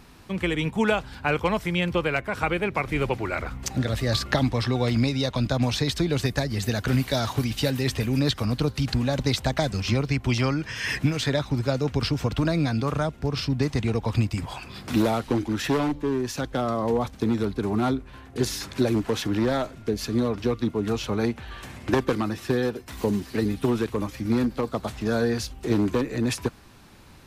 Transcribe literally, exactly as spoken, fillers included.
que le vincula al conocimiento de la Caja B del Partido Popular. Gracias, Campos. Luego a y media contamos esto y los detalles de la crónica judicial de este lunes con otro titular destacado. Jordi Pujol no será juzgado por su fortuna en Andorra por su deterioro cognitivo. La conclusión que saca o ha tenido el tribunal es la imposibilidad del señor Jordi Pujol Soley de permanecer con plenitud de conocimiento, capacidades en, en este